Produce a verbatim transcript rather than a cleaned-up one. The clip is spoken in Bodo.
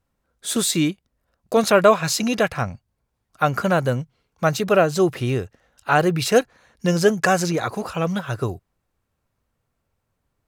सुची, कनसार्टआव हारसिङै दाथां। आं खोनादों मानसिफोरा जौ फेयो आरो बिसोर नोंजों गाज्रि आखु खालामनो हागौ।